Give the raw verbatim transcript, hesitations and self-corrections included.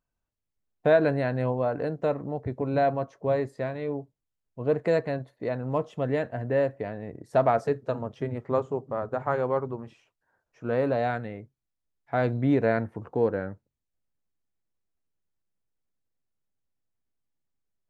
فعلا يعني هو الانتر ممكن يكون لها ماتش كويس يعني و- وغير كده كانت في- يعني الماتش مليان اهداف، يعني سبعة ستة الماتشين يخلصوا، فده حاجة برضو مش مش قليلة يعني، حاجة كبيرة يعني في الكورة يعني.